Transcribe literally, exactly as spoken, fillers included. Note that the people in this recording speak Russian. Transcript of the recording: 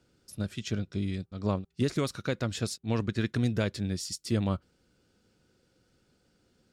на фичеринг и на главное. Если у вас какая-то там сейчас, может быть, рекомендательная система,